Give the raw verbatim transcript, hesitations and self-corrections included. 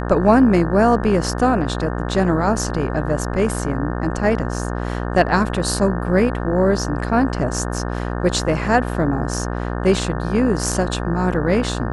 But one may well be astonished at the generosity of Vespasian and Titus, that after so great wars and contests which they had from us, they should use such moderation,